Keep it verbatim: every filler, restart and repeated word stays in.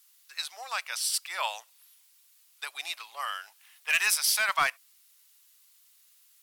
is more like a skill that we need to learn than it is a set of ideas.